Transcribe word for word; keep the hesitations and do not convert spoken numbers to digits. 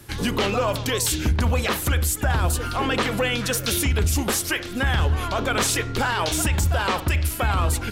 You gon' love this, the way I flip styles. I'll make it rain just to see the truth stripped now. I got a shit pal, six style, thick files.